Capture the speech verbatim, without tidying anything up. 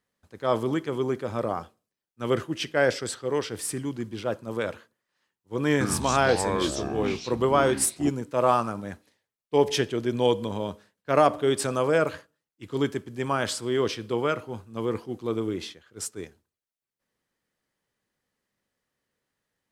така велика-велика гора. Наверху чекає щось хороше, всі люди біжать наверх. Вони змагаються між собою, пробивають стіни таранами, топчать один одного, карабкаються наверх, і коли ти піднімаєш свої очі доверху, наверху кладовище, хрести.